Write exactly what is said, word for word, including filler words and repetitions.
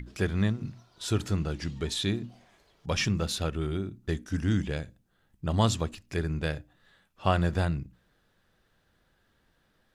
Hazretlerinin sırtında cübbesi, başında sarığı ve gülüyle namaz vakitlerinde haneden